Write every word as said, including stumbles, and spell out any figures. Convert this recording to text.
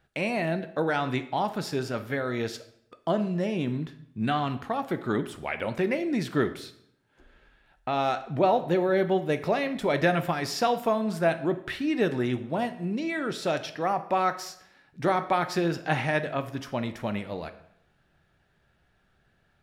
and around the offices of various unnamed nonprofit groups. Why don't they name these groups? Uh, well, they were able, they claimed, to identify cell phones that repeatedly went near such Dropbox, drop boxes ahead of the twenty twenty election.